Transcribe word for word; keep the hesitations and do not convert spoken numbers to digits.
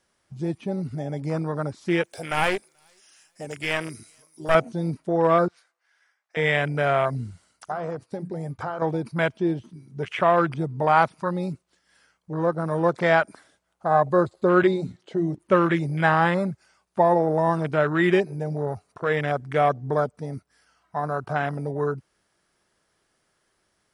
ditching, and again, we're going to see it tonight. And again, lesson for us. And um, I have simply entitled this message, The Charge of Blasphemy. We're going to look at uh, verse thirty to thirty-nine. Follow along as I read it, and then we'll pray and have God's blessing on our time in the Word.